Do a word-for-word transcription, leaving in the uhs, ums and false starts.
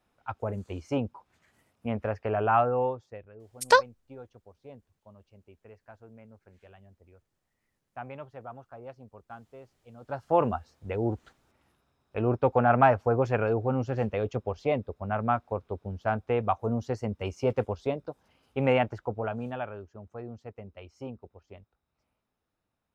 a cuarenta y cinco, mientras que el alado se redujo en un veintiocho por ciento, con ochenta y tres casos menos frente al año anterior. También observamos caídas importantes en otras formas de hurto. El hurto con arma de fuego se redujo en un sesenta y ocho por ciento, con arma cortopunzante bajó en un sesenta y siete por ciento y mediante escopolamina la reducción fue de un setenta y cinco por ciento.